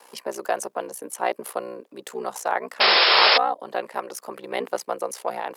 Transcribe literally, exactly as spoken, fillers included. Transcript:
nicht mehr so ganz, ob man das in Zeiten von MeToo noch sagen kann. Aber, und dann kam das Kompliment, was man sonst vorher einfach